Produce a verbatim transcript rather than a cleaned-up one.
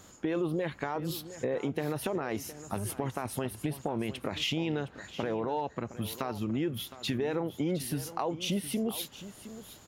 pelos mercados é, internacionais. As exportações, principalmente para a China, para a Europa, para os Estados Unidos, tiveram índices altíssimos